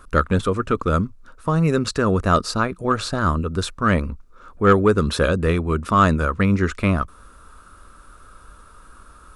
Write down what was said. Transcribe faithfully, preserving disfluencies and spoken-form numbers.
Darkness overtook them, finding them still without sight or sound of the spring, where Witham said they would find the Rangers' camp.